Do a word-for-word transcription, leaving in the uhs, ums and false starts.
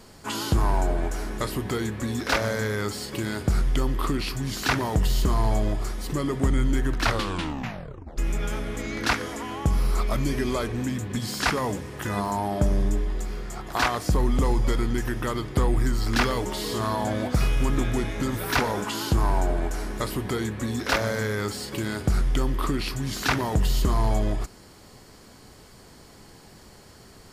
song. That's what they be asking. Dumb kush we smoke song. Smell it when a nigga purr. A nigga like me be so gone. Eyes so low that a nigga gotta throw his lokes on. Wonder what them folks on. That's what they be asking. Dumb kush we smoke song.